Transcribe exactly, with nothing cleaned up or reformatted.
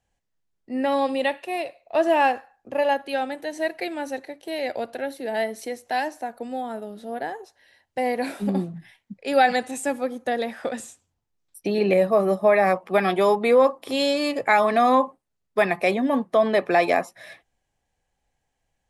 No, mira que, o sea, relativamente cerca y más cerca que otras ciudades. Sí está, está como a dos horas, pero Mm. igualmente está un poquito lejos. Sí, lejos, dos horas. Bueno, yo vivo aquí a uno, bueno, aquí hay un montón de playas.